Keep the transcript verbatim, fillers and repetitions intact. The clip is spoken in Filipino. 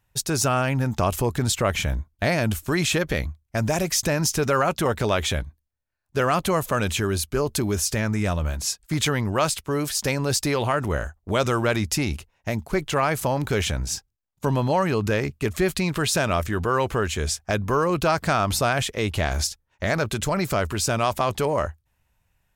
design, and thoughtful construction, and free shipping, and that extends to their outdoor collection. Their outdoor furniture is built to withstand the elements, featuring rust-proof stainless steel hardware, weather-ready teak, and quick-dry foam cushions. For Memorial Day, get fifteen percent off your Burrow purchase at burrow dot com slash A cast and up to twenty-five percent off outdoor.